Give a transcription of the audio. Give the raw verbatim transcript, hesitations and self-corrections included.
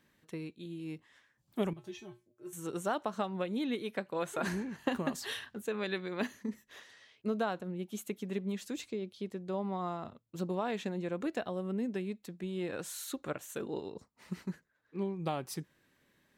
І ароматично. З запахом ванілі і кокоса. Mm, клас. Це моє любиме. Ну да, там якісь такі дрібні штучки, які ти вдома забуваєш іноді робити, але вони дають тобі суперсилу. Ну да, ці